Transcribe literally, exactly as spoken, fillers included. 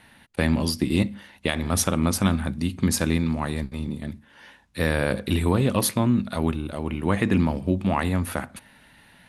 فاهم قصدي ايه؟ يعني مثلا مثلا هديك مثالين معينين يعني. آه الهواية اصلا او ال او الواحد الموهوب معين